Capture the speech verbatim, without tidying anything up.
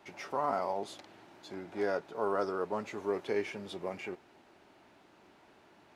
trials to get, or rather a bunch of rotations, a bunch of